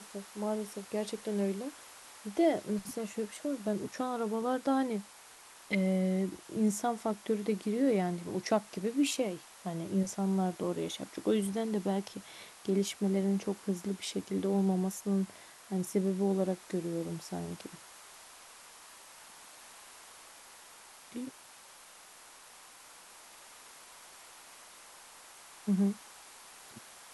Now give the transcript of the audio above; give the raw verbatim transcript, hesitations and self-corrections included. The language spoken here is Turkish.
Maalesef, maalesef gerçekten öyle. Bir de mesela şöyle bir şey var. Ben uçan arabalarda hani eee, insan faktörü de giriyor yani uçak gibi bir şey. Hani insanlar da oraya şey yapacak. O yüzden de belki gelişmelerin çok hızlı bir şekilde olmamasının hani sebebi olarak görüyorum sanki. Hı hı.